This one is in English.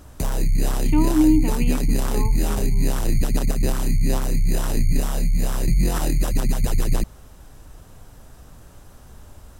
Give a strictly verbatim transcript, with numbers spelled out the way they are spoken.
Show me the way to go home.